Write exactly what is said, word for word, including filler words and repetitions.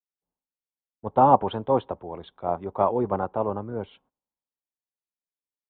Mutta aapusen toista puoliskaa, joka oivana talona myös